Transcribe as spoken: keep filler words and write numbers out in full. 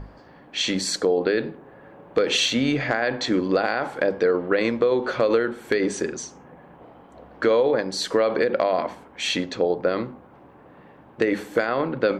she scolded, but she had to laugh at their rainbow-colored faces. "Go and scrub it off," she told them. They found the